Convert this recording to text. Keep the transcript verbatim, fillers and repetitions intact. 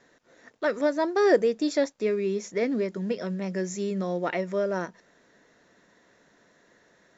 like for example they teach us theories then we have to make a magazine or whatever lah